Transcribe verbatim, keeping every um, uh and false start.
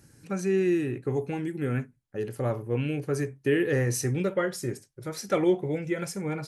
fazer, que eu vou com um amigo meu, né? Aí ele falava, vamos fazer ter, é, segunda, quarta e sexta. Eu falava, você tá louco? Eu vou um dia na semana.